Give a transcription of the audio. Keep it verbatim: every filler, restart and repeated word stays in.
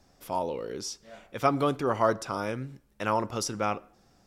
followers. Yeah. If I'm going through a hard time and I want to post it about